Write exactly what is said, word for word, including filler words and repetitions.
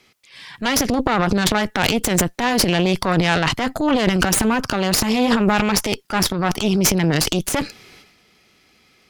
Naiset lupaavat myös laittaa itsensä täysillä likoon ja lähteä kuulijoiden kanssa matkalle, jossa he ihan varmasti kasvavat ihmisinä myös itse.